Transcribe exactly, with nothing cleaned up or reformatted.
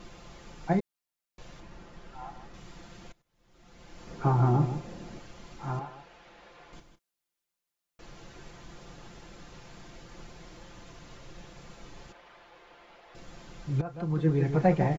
Ajá, ajá, लग तो मुझे भी रहा है, पता है क्या है,